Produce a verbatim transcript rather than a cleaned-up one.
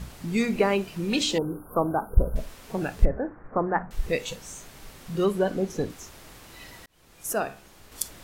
you gain commission from that purpose, from that purpose, from that purchase. Does that make sense? So,